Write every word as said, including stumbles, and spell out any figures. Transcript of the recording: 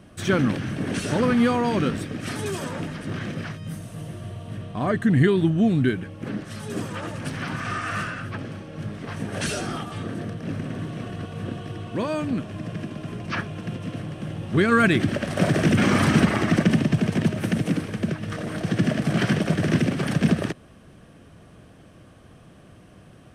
General, following your orders. I can heal the wounded. Run! We are ready.